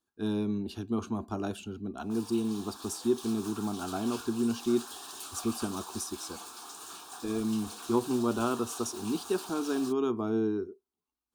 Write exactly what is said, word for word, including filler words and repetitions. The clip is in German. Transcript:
Ähm, ich hatte mir auch schon mal ein paar Live-Schnitte mit angesehen, was passiert, wenn der gute Mann alleine auf der Bühne steht. Das wird ja im Akustikset. Ähm, die Hoffnung war da, dass das eben nicht der Fall sein würde, weil